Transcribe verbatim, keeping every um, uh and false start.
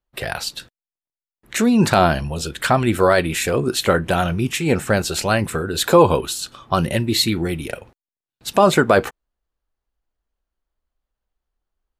cast. Dreamtime was a comedy variety show that starred Don Amici and Frances Langford as co-hosts on N B C Radio. Sponsored by